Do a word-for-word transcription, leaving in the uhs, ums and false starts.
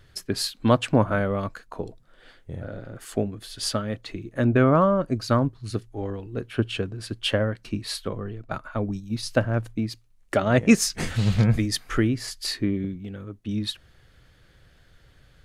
It's this much more hierarchical yeah. uh, form of society. And there are examples of oral literature. There's a Cherokee story about how we used to have these guys, yeah. these priests who, you know, abused